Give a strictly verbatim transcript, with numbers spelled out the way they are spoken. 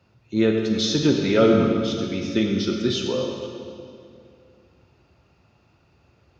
He had considered the omens to be things of this world.